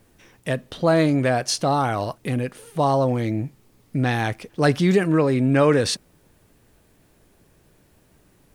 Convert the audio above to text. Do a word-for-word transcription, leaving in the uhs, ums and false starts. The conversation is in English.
at playing that style and at following Mac, like you didn't really notice